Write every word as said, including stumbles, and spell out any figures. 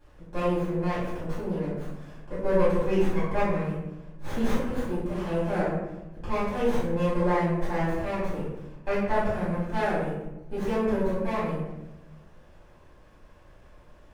days and nights continuance, but more to grief in Montgomery, she should proceed to Hay Hill, a plantation near the line of Clares County, owned by Canon Farley, whose young daughter Fanny